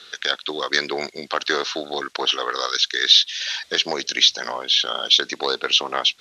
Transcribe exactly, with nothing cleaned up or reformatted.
que actúa viendo un, un partido de fútbol, pues la verdad es que es, es muy triste, ¿no? Es, ese tipo de personas